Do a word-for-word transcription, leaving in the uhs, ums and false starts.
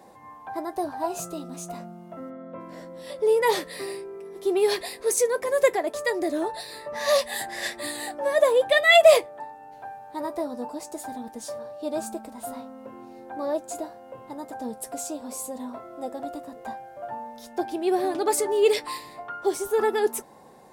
あなたを愛していました。リナ、君は星の彼方から来たんだろう。まだ行かないで。あなたを残して去る私を許してください。もう一度あなたと美しい星空を眺めたかった。きっと君はあの場所にいる。星空が美